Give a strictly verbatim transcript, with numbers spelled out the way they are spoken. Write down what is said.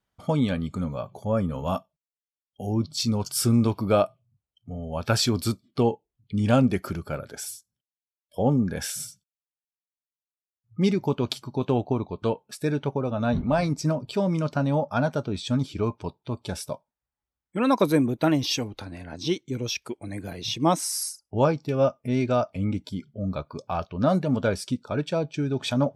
本屋に行くのが怖いのは、お家の積んどくがもう私をずっと睨んでくるからです。本です。見ること、聞くこと、起こること、捨てるところがない毎日の興味の種をあなたと一緒に拾うポッドキャスト。世の中全部種にしよう種ラジ、よろしくお願いします。お相手は映画、演劇、音楽、アート何でも大好きカルチャー中毒者の